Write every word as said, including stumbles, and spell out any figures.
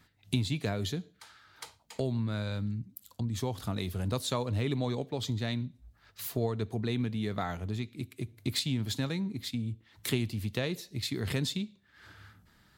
in ziekenhuizen om, uh, om die zorg te gaan leveren. En dat zou een hele mooie oplossing zijn voor de problemen die er waren. Dus ik, ik, ik, ik zie een versnelling, ik zie creativiteit, ik zie urgentie.